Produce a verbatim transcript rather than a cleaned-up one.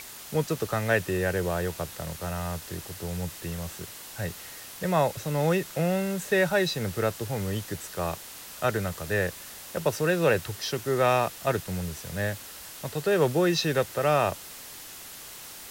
もうちょっと考えてやればよかったのかなということを思っています。はい。でまあその音声配信のプラットフォームいくつかある中でやっぱそれぞれ特色があると思うんですよね。まあ、例えばボイシーだったら